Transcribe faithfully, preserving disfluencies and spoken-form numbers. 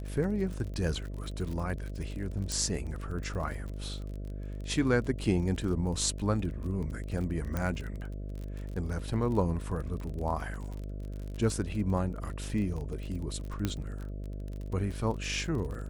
Fairy of the Desert was delighted to hear them sing of her triumphs. She led the king into the most splendid room that can be imagined, and left him alone for a little while, just that he might not feel that he was a prisoner. But he felt sure